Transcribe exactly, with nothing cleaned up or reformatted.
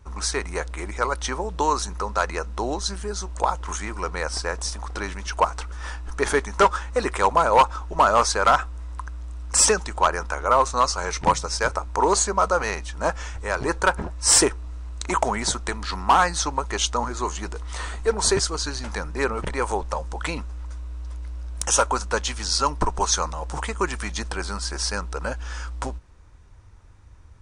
seria aquele relativo ao doze. Então daria doze vezes o quatro vírgula seis sete cinco três dois quatro. Perfeito? Então ele quer o maior. O maior será cento e quarenta graus. Nossa resposta certa aproximadamente, né? É a letra C. E com isso temos mais uma questão resolvida. Eu não sei se vocês entenderam, eu queria voltar um pouquinho. Essa coisa da divisão proporcional. Por que que eu dividi trezentos e sessenta, né, por